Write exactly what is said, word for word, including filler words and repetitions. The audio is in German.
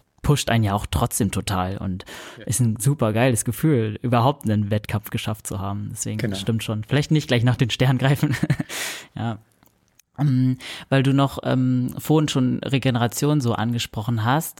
pusht einen ja auch trotzdem total und ja. ist ein super geiles Gefühl, überhaupt einen Wettkampf geschafft zu haben. Deswegen genau. stimmt schon. Vielleicht nicht gleich nach den Sternen greifen. ja. Um, weil du noch ähm, vorhin schon Regeneration so angesprochen hast.